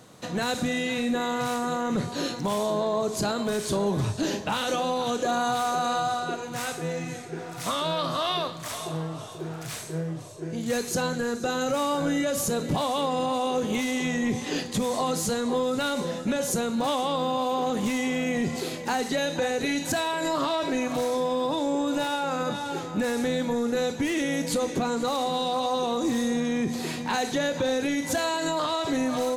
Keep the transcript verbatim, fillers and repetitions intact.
نبینم ماتم تو برادر، نبینم ها ها یه تن برای سپاهی تو آسمونم مثل ماهی. اگه بری تنها میمونم، نمیمونه بی تو پناهی. اگه بری تنها میمونم